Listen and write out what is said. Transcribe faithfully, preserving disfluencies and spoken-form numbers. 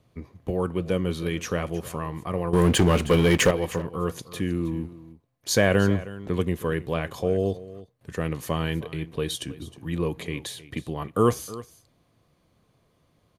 board with them as they travel from, I don't want to ruin too much, but they travel from Earth to Saturn. They're looking for a black hole. They're trying to find a place to relocate people on Earth.